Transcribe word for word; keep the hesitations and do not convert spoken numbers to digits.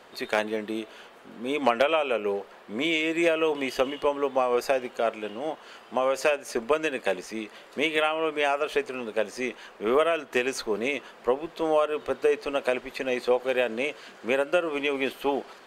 కానివ్వండి, మీ మండలాలలో మీ ఏరియాలో మీ సమీపంలో మా వ్యవసాయ అధికారులను మా వ్యవసాయ సిబ్బందిని కలిసి మీ గ్రామంలో మీ ఆదర్శ రైతులను కలిసి వివరాలు తెలుసుకొని ప్రభుత్వం వారు పెద్ద ఎత్తున కల్పించిన ఈ సౌకర్యాన్ని మీరందరూ వినియోగిస్తూ